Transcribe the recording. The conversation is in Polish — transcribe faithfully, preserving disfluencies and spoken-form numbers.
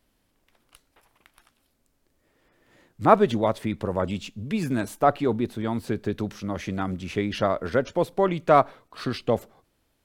Ma być łatwiej prowadzić biznes. Taki obiecujący tytuł przynosi nam dzisiejsza Rzeczpospolita. Krzysztof